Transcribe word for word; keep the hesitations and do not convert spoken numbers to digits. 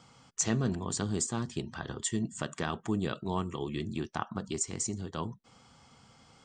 請問我想去沙田排頭村佛教般若安老院要搭乜嘢車先去到？